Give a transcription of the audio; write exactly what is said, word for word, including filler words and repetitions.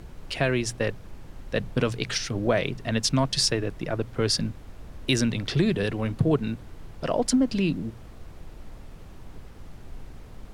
carries that that bit of extra weight. And it's not to say that the other person isn't included or important, but ultimately